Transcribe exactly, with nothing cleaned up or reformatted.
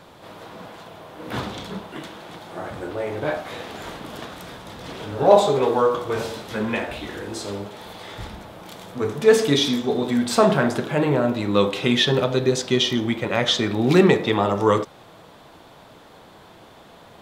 All right, then laying it back. And we're also going to work with the neck here. And so with disc issue, what we'll do sometimes, depending on the location of the disc issue, we can actually limit the amount of rotation.